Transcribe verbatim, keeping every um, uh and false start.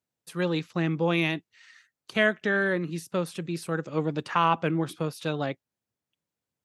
It's really flamboyant character, and he's supposed to be sort of over the top, and we're supposed to like